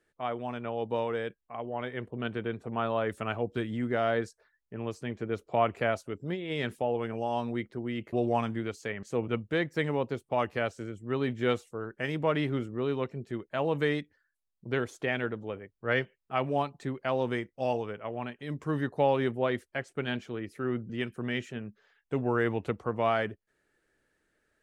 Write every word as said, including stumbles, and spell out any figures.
I want to know about it. I want to implement it into my life. And I hope that you guys, in listening to this podcast with me and following along week to week, will want to do the same. So the big thing about this podcast is it's really just for anybody who's really looking to elevate their standard of living, right? I want to elevate all of it. I want to improve your quality of life exponentially through the information that we're able to provide